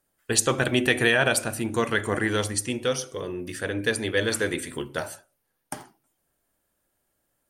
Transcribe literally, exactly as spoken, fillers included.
Esto permite crear hasta cinco recorridos distintos con diferentes niveles de dificultad.